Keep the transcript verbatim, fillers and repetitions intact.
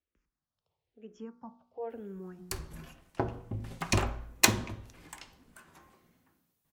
Где попкорн мой?